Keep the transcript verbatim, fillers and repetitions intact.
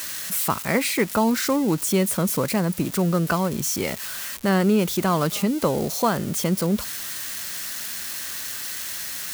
反而是高收入阶层所占的比重更高一些。那你也提到了全斗焕前总统